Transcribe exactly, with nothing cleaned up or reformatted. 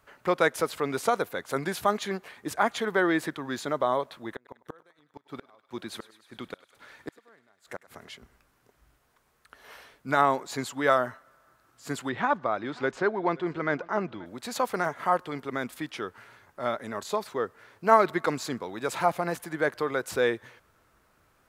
protects us from the side effects. And this function is actually very easy to reason about. We can compare the input to the output. It's very easy to test. It's a very nice kind of function. Now, since we are, since we have values, let's say we want to implement undo, which is often a hard to implement feature uh, in our software. Now it becomes simple. We just have an S T D vector, let's say,